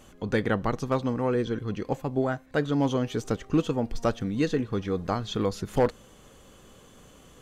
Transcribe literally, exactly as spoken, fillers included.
odegra bardzo ważną rolę, jeżeli chodzi o fabułę, także może on się stać kluczową postacią, jeżeli chodzi o dalsze losy Fortnite.